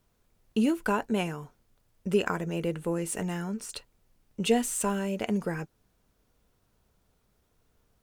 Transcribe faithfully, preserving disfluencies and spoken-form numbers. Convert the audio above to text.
"You've got mail," the automated voice announced. Jess sighed and grabbed